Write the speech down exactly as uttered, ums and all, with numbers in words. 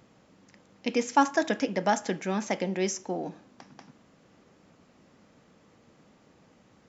it is faster to take the bus to Jurong Secondary School